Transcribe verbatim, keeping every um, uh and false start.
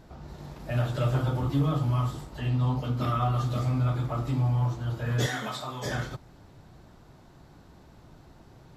En las instalaciones deportivas, más teniendo en cuenta la situación de la que partimos desde el pasado